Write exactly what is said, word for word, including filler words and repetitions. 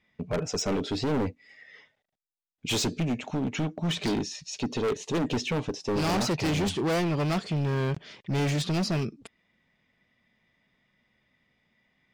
Voilà, ça c'est un autre souci, mais je sais plus du coup, du coup ce qui, ce qui était, c'était une question en fait. C'était non, c'était euh... juste, ouais, une remarque, une, mais justement ça.